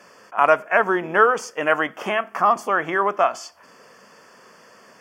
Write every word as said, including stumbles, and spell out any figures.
out of every nurse and every camp counselor here with us.